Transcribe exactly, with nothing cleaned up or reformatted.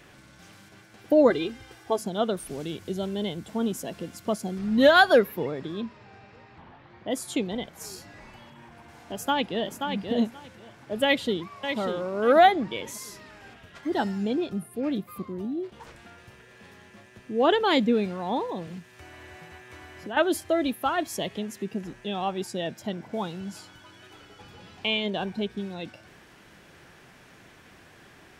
forty plus another forty is a minute and twenty seconds plus another forty. That's two minutes. That's not good. It's not good. It's not good. That's actually, actually horrendous. Wait, a minute and forty-three? What am I doing wrong? So that was thirty-five seconds because, you know, obviously I have ten coins. And I'm taking, like...